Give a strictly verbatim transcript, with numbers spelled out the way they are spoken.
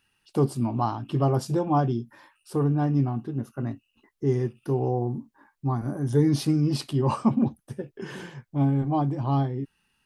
一つのまあ気晴らしでもあり、それなりになんていうんですかね、えっと、まあ、全身意識を持って、えーまあで、はい、